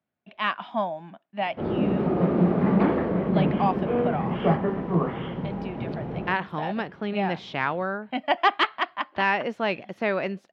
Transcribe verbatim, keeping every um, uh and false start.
at home that you like often put off and do different things at home, cleaning yeah. the shower. That is like, so, and